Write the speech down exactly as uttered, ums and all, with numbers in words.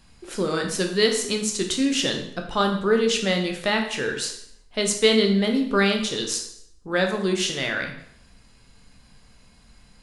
Influence of this institution upon British manufactures has been in many branches revolutionary.